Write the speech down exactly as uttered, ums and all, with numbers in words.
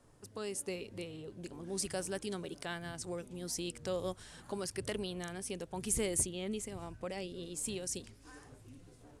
Pues de, de, digamos, músicas latinoamericanas, world music, todo, cómo es que terminan haciendo punk y se deciden y se van por ahí sí o sí.